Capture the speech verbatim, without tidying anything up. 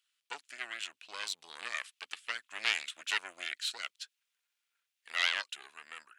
Both theories are plausible enough, but the fact remains whichever we accept. And I ought to have remembered.